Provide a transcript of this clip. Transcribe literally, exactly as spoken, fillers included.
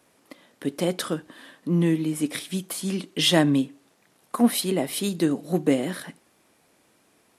Peut-être ne les écrivit-il jamais, confie la fille de Roubert.